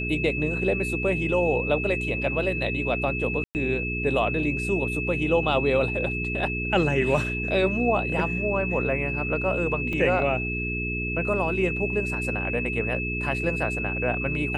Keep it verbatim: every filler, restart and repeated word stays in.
อีกเด็กนึงก็คือเล่นเป็นซูเปอร์ฮีโร่แล้วก็เลยเถียงกันว่าเล่นไหนดีกว่าตอนจบก็คือเดอะลอร์ดเดอะริงสู้กับซูเปอร์ฮีโร่มาเวลอะไรแบบเนี้ยอะไรวะเออมั่วยำมั่วหมดอะไรเงี้ยครับแล้วก็เออบางทีก็มันก็ล้อเลียนพวกเรื่องศาสนาด้วยในเกมนี้ทัชเรื่องศาสนาด้วยมันมี